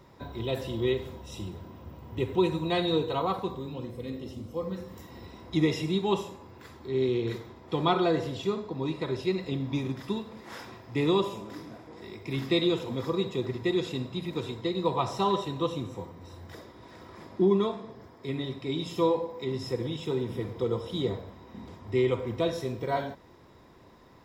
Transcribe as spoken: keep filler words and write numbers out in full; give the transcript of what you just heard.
El A C I B SIDA. Después de un año de trabajo tuvimos diferentes informes y decidimos eh, tomar la decisión, como dije recién, en virtud de dos eh, criterios, o mejor dicho, de criterios científicos y técnicos basados en dos informes. Uno, en el que hizo el servicio de infectología del Hospital Central